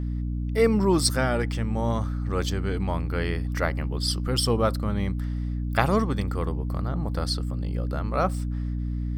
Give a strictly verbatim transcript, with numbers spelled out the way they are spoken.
امروز قراره که ما راجع به مانگای دراگون بال سوپر صحبت کنیم. قرار بود این کارو بکنم، متاسفانه یادم رفت.